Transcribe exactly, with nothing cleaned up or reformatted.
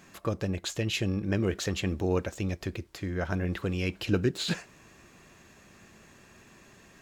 I've got an extension, memory extension board. I think I took it to one hundred twenty-eight kilobits.